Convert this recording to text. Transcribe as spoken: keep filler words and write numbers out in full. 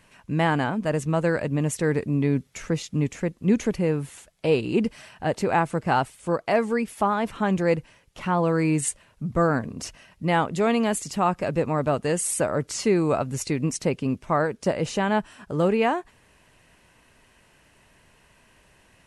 MANNA, that is Mother-Administered Nutri- Nutri- Nutritive Aid uh, to Africa, for every five hundred calories burned. Now, joining us to talk a bit more about this are two of the students taking part. Uh, Ishana Lodia.